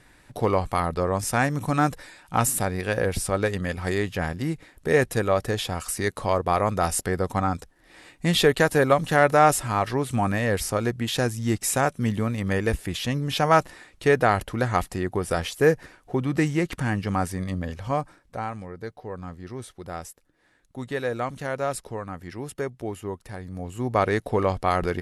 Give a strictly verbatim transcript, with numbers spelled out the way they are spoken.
کلاهبرداران سعی می‌کنند از طریق ارسال ایمیل‌های جعلی به اطلاعات شخصی کاربران دست پیدا کنند. این شرکت اعلام کرده است هر روز مانع ارسال بیش از صد میلیون ایمیل فیشینگ می‌شود که در طول هفته گذشته حدود یک پنجم از این ایمیل‌ها در مورد کرونا ویروس بوده است. گوگل اعلام کرده است کرونا ویروس به بزرگترین موضوع برای کلاهبرداری